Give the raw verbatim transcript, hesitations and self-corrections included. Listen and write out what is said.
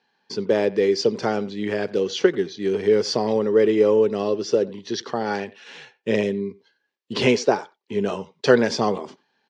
some bad days, sometimes you have those triggers. You'll hear a song on the radio and all of a sudden you're just crying and you can't stop, you know, turn that song off.